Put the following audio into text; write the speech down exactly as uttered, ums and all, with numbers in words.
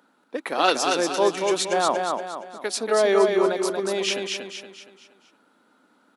Because, because as I told you just now, consider I owe you an explanation.